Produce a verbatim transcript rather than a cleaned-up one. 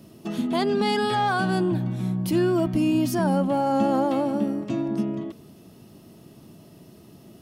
and made love into a piece of art.